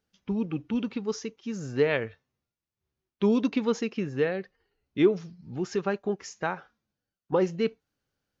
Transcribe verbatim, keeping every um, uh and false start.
tudo, tudo que você quiser. Tudo que você quiser, eu, você vai conquistar. Mas depois